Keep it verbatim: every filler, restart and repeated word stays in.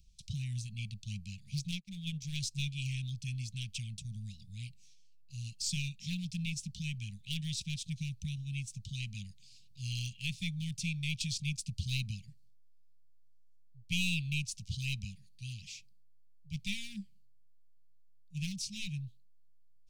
players that need to play better. He's not going to undress Dougie Hamilton. He's not John Tortorella, right? Uh, so Hamilton needs to play better. Andrei Svechnikov probably needs to play better. Uh, I think Martin Necas needs to play better. Bean needs to play better. Gosh. But they're, without Slavin,